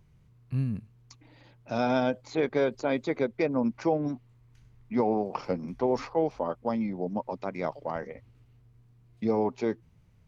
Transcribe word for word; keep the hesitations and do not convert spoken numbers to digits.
嗯，呃，这个在这个辩论中有很多说法关于我们澳大利亚华人，有这